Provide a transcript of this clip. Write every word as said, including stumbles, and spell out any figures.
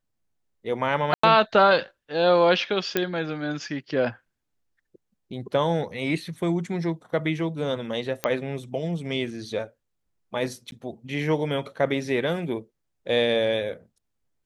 É uma arma mais. Ah, tá. É, eu acho que eu sei mais ou menos o que que é. Então, esse foi o último jogo que eu acabei jogando, mas já faz uns bons meses já. Mas, tipo, de jogo mesmo que eu acabei zerando, é...